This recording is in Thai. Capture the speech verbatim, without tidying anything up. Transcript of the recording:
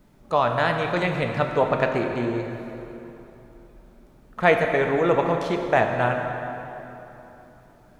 ก่อนหน้านี้ก็ยังเห็นทำตัวปกติดีใครจะไปรู้หรือว่าเขาคิดแบบนั้น